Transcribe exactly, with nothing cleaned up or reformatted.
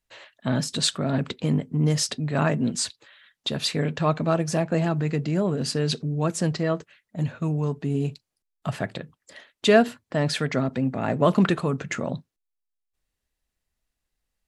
as described in NIST guidance. Jeff's here to talk about exactly how big a deal this is, what's entailed, and who will be affected. Jeff, thanks for dropping by. Welcome to Code Patrol.